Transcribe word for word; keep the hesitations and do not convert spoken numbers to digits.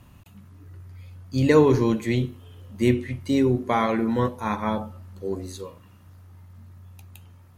Il est aujourd'hui député au Parlement arabe provisoire.